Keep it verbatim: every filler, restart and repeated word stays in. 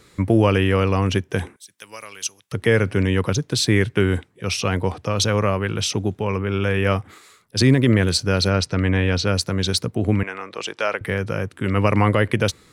puolin, joilla on sitten, sitten varallisuutta kertynyt, joka sitten siirtyy jossain kohtaa seuraaville sukupolville. Ja, ja siinäkin mielessä tämä säästäminen ja säästämisestä puhuminen on tosi tärkeää. Että kyllä me varmaan kaikki tästä